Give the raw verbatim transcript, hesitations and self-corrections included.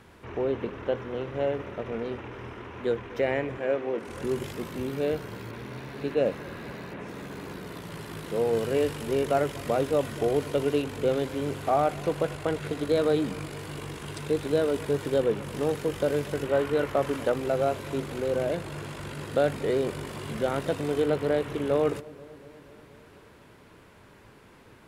कोई दिक्कत नहीं है। अपनी जो चैन है वो जुड़ चुकी है, ठीक है। तो रेस देकर भाई साहब बहुत तगड़ी डैमेजिंग आठ सौ पचपन खिंच गया भाई, खिंच गया भाई, खिंच गया भाई। नौ सौ तिरसठ गाइस यार काफ़ी दम लगा खींच ले रहा है। बट जहाँ तक मुझे लग रहा है कि लॉर्ड